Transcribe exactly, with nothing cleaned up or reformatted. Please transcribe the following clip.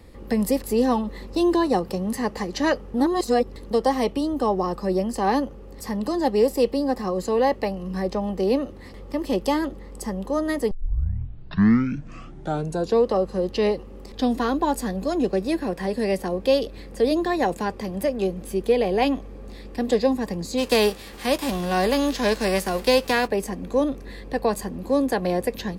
並接指控應該由警察提出。諗下到底係邊個話佢影相？陳官就表示邊個投訴呢並唔係重點。咁期間陳官呢就但就遭到拒絕，仲反駁陳官如果要求睇佢嘅手機，就應該由法庭職員自己嚟拎。咁最終法庭書記喺庭內拎取佢嘅手機交俾陳官，不過陳官就未有即場